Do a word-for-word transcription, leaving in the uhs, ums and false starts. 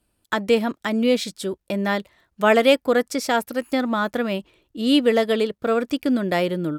അദ്ദേഹം അന്വേഷിച്ചു, എന്നാൽ വളരെ കുറച്ച് ശാസ്ത്രജ്ഞർ മാത്രമേ ഈ വിളകളിൽ പ്രവർത്തിക്കുന്നുണ്ടായിരുന്നുള്ളൂ.